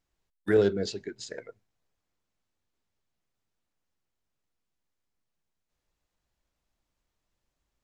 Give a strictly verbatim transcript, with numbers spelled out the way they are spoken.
Really miss a good salmon.